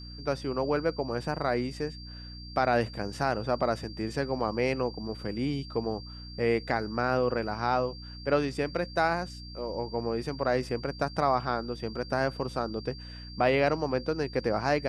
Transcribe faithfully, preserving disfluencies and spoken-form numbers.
Entonces, si uno vuelve como a esas raíces para descansar, o sea, para sentirse como ameno, como feliz, como eh, calmado, relajado. Pero si siempre estás, o, o como dicen por ahí, siempre estás trabajando, siempre estás esforzándote, va a llegar un momento en el que te vas a